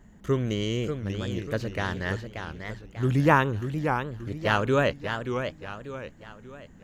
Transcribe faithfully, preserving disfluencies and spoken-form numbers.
พรุ่งนี้มันวันหยุดราชการนะรู้หรือยังรู้หรือยังหยุดยาวด้วยยาวด้วยยาวด้วยยาวด้วย